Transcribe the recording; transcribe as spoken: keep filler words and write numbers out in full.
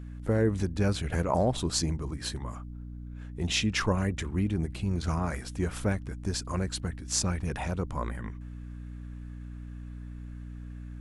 Fairy of the Desert had also seen Bellissima, and she tried to read in the king's eyes the effect that this unexpected sight had had upon him.